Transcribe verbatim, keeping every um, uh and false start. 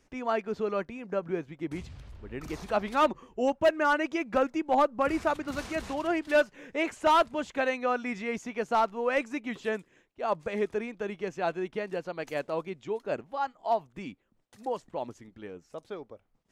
Team I Q soul और team WSB के बीच। कफिंगहम open में आने की एक गलती बहुत बड़ी साबित हो सकती है। दोनों ही प्लेयर्स एक साथ पुश करेंगे और लीजिए इसी के साथ वो एग्जीक्यूशन क्या बेहतरीन तरीके से आते दिखे। जैसा मैं कहता हूं कि joker one of the most promising players, सबसे ऊपर